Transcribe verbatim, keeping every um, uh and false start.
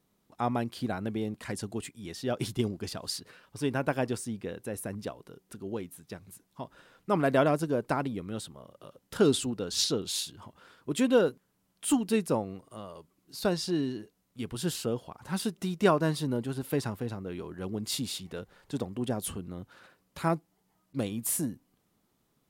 阿曼 Kila 那边开车过去也是要 一点五个小时，所以它大概就是一个在三角的这个位置这样子。好，那我们来聊聊这个大利有没有什么、呃、特殊的设施。我觉得住这种呃算是也不是奢华，它是低调，但是呢就是非常非常的有人文气息的这种度假村呢，它每一次